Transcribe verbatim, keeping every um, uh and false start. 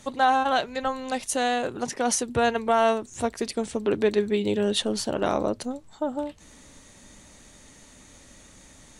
Potná jenom nechce natkala sebe, nebo fakt teďko v oblibě, kdyby někdo začal se nadávat. Haha.